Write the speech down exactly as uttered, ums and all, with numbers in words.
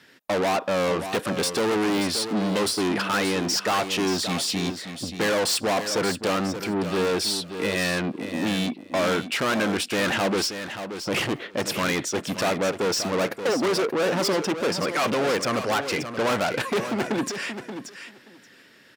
a lot of different distilleries, mostly high-end scotches. You see barrel swaps that are done through this, and we are trying to understand how this, like, it's funny, it's like you talk about this, and we're like, oh, where's it, where, how's it all take place? I'm like, oh, don't worry, it's on the blockchain, don't worry about it. it's, it's,